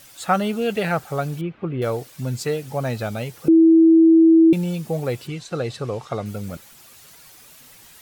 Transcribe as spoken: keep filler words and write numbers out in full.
सानैबो देहा फालांगि खुलियाव मोनसे गनायजानाय फोथायनि गंग्लायथि सोलाय सोल' खालामदोंमोन।